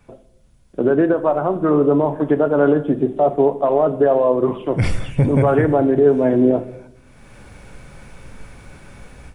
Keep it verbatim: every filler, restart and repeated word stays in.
د دې لپاره هم جوړو د مخ کې دا کړل چې تاسو आवाज بیا واورو نو باندې باندې ډیر مې